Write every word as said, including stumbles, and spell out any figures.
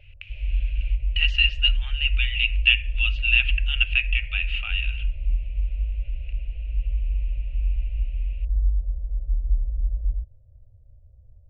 This is the only building that was left unaffected by fire.